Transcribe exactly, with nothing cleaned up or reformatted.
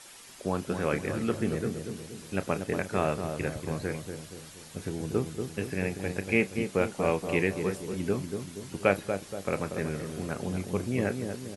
¿Cuánto se baila? Eso es lo primero. La parte del acabado que quieras conocer. Lo segundo es tener en cuenta qué tipo de acabado quieres o estilo tu casa para mantener una uniformidad